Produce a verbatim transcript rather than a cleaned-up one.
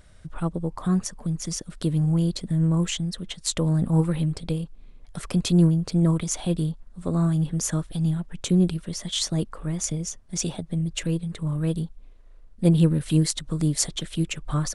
The probable consequences of giving way to the emotions which had stolen over him today, of continuing to notice Hetty, of allowing himself any opportunity for such slight caresses as he had been betrayed into already. Then he refused to believe such a future possible.